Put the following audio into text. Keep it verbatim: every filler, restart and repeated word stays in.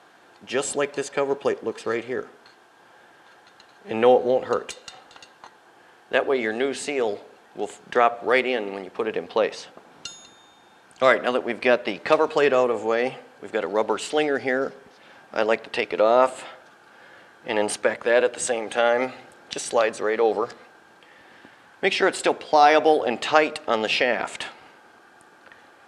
just like this cover plate looks right here. And no, it won't hurt. That way your new seal will drop right in when you put it in place. Alright, now that we've got the cover plate out of the way, we've got a rubber slinger here. I like to take it off and inspect that at the same time. Just slides right over. Make sure it's still pliable and tight on the shaft.